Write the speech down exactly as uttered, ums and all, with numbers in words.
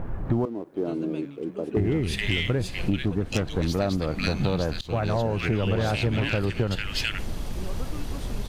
Estuvo emocionado el, el partido. Sí, sí, hombre. ¿Y tú que estás temblando a estas horas? Bueno, sí, hombre, hace mucha ilusión.